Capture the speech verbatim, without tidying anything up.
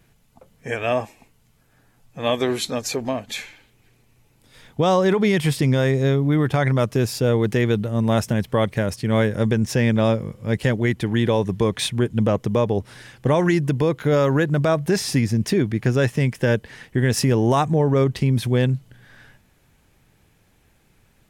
You know, and others not so much. Well, it'll be interesting. I, uh, we were talking about this uh, with David on last night's broadcast. You know, I, I've been saying uh, I can't wait to read all the books written about the bubble. But I'll read the book uh, written about this season, too, because I think that you're going to see a lot more road teams win.